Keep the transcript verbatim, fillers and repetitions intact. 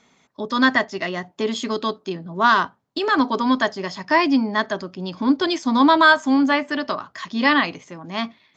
大人たちがやってる仕事っていうのは、今の子どもたちが社会人になった時に本当にそのまま存在するとは限らないですよね。